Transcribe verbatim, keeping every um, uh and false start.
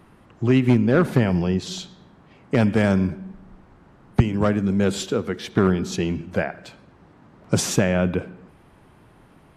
leaving their families, and then being right in the midst of experiencing that. A sad